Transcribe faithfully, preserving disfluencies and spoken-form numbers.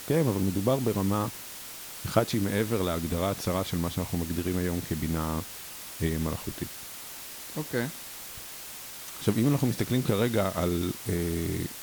כן, אבל מדובר ברמה אחת שהיא מעבר להגדרה הצרה של מה שאנחנו מגדירים היום כבינה אה, מלאכותית. אוקיי. עכשיו, אם אנחנו מסתכלים כרגע על אה,